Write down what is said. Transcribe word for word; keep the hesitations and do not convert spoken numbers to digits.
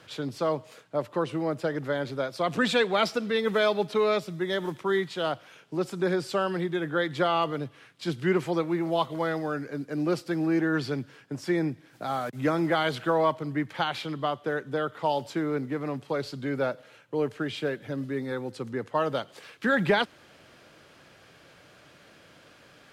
And so, of course, we want to take advantage of that. So I appreciate Weston being available to us and being able to preach. Uh, listen to his sermon. He did a great job, and it's just beautiful that we can walk away and we're en- enlisting leaders and, and seeing uh, young guys grow up and be passionate about their, their call too, and giving them a place to do that. Really appreciate him being able to be a part of that. If you're a guest,